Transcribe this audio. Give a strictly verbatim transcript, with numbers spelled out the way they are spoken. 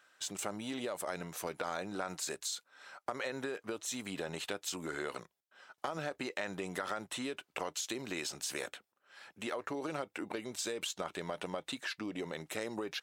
dessen Familie auf einem feudalen Landsitz. Am Ende wird sie wieder nicht dazugehören. Unhappy Ending garantiert, trotzdem lesenswert. Die Autorin hat übrigens selbst nach dem Mathematikstudium in Cambridge